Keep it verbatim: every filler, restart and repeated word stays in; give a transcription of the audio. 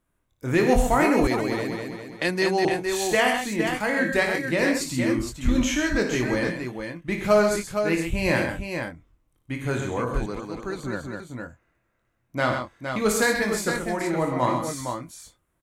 they will find a way to win, and they will stack the entire deck against you to ensure that they win because they can. Because you're a political prisoner. Now, he was sentenced to forty-one months